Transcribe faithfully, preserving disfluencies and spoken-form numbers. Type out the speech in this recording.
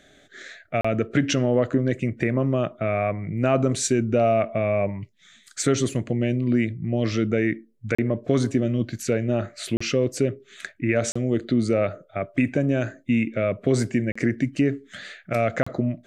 a, da pričamo o ovakvim nekim temama. A, nadam se da a, sve što smo pomenuli može da, i, da ima pozitivan uticaj na slušaoce i ja sam uvek tu za a, pitanja i a, pozitivne kritike a, kako